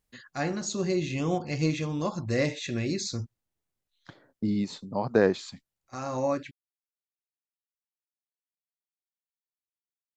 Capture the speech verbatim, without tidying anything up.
Aí na sua região é região Nordeste, não é isso? Isso, Nordeste. Ah, ótimo.